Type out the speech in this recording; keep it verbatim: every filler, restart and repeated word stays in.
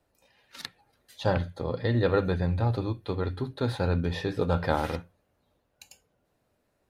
Certo, egli avrebbe tentato tutto per tutto e sarebbe sceso a Dakar.